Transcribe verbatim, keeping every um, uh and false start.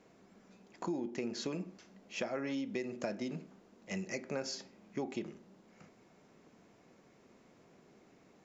Khoo Teng Soon, Sha'ari Bin Tadin, and Agnes Joaquim.